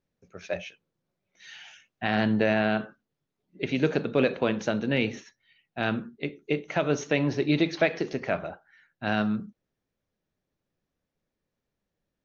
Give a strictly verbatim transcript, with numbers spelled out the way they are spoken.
the profession. And uh, if you look at the bullet points underneath, um, it, it covers things that you'd expect it to cover. Um,